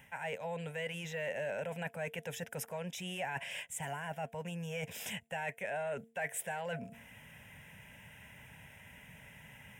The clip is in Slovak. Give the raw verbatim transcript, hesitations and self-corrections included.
Aj on verí, že rovnako aj keď to všetko skončí a sa láva pominie, tak, tak stále